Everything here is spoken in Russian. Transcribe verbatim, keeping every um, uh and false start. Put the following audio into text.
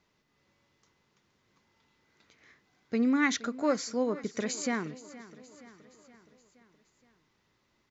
понимаешь какое слово петросян